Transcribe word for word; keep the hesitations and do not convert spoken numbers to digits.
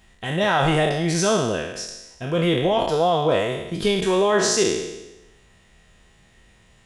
and now he had to use his own legs. And when he had walked a long way, he came to a large city.